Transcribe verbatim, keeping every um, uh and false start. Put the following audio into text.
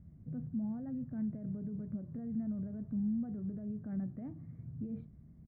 ಸ್ವಲ್ಪ ಸ್ಮಾಲ್ ಆಗಿ ಕಾಣ್ತಾ ಇರ್ಬೋದು, ಬಟ್ ಹತ್ತಿರದಿಂದ ನೋಡಿದಾಗ ತುಂಬ ದೊಡ್ಡದಾಗಿ ಕಾಣುತ್ತೆ. ಎಷ್ಟು